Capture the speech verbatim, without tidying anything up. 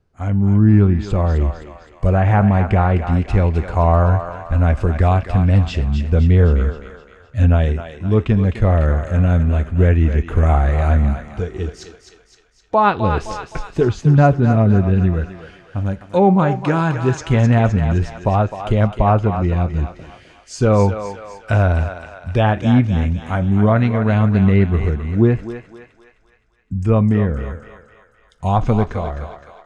I'm really sorry, but I had my guy detail the car and I forgot to mention the mirror. And I look in the car and I'm like ready to cry. I'm the, it's spotless. There's nothing on it anywhere. I'm like, oh my God, this can't happen. This can't possibly happen. So uh, that evening, I'm running around the neighborhood with the mirror off of the car.